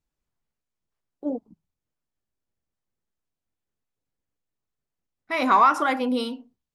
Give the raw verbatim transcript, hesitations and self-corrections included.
哦，嘿，好啊，说来听听。